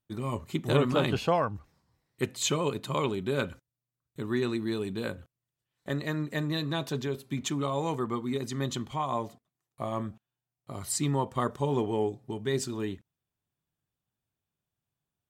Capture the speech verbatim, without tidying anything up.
You go. Keep that in mind. Such a charm. It so it totally did. It really, really did. And and and not to just be chewed all over, but we, as you mentioned, Paul, um, uh, Seymour Parpola will will basically